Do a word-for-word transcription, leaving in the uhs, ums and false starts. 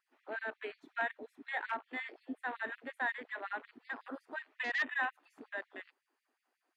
page पर, उसपे आपने इन सवालों के सारे जवाब लिखे और उसको एक पैराग्राफ की सूरत में